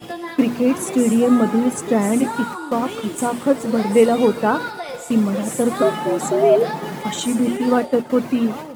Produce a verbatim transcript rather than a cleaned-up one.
Cricket स्टेडियममधील stand इतका खचाखच भरलेला होता की मला तर कोसळेल अशी भीती वाटत होती.